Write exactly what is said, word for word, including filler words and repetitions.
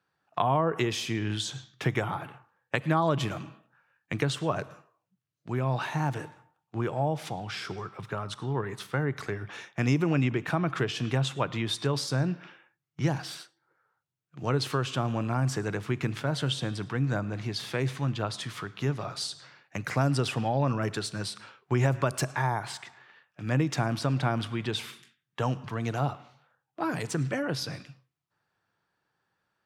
our issues to God, acknowledging them. And guess what? We all have it. We all fall short of God's glory. It's very clear. And even when you become a Christian, guess what? Do you still sin? Yes. What does First John one nine say? That if we confess our sins and bring them, then he is faithful and just to forgive us and cleanse us from all unrighteousness. We have but to ask. And many times, sometimes we just don't bring it up. Why? It's embarrassing.